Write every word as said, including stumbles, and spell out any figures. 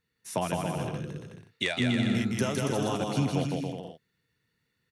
thought it would. Yeah. yeah. It does with a lot of people.